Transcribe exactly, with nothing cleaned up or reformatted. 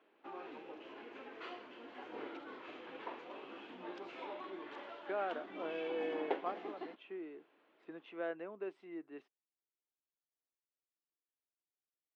Cara, é, particularmente, se não tiver nenhum desse, desse